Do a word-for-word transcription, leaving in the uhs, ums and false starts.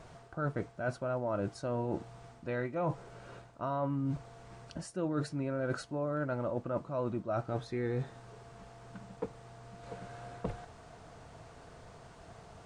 Perfect. That's what I wanted. So there you go. Um, it still works in the Internet Explorer, and I'm going to open up Call of Duty Black Ops here.